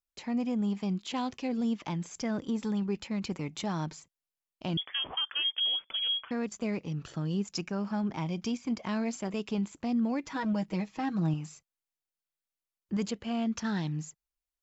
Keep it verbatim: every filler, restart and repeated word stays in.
maternity leave and childcare leave and still easily return to their jobs, and encourage their employees to go home at a decent hour so they can spend more time with their families. The Japan Times.